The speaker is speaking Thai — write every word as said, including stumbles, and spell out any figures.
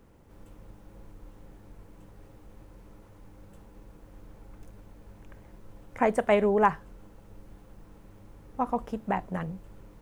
ใครจะไปรู้ล่ะว่าเขาคิดแบบนั้น